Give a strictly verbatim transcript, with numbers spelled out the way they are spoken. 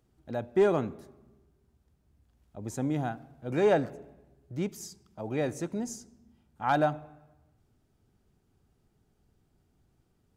الابيرنت او بنسميها ريال ديبس او ريال سيكنس على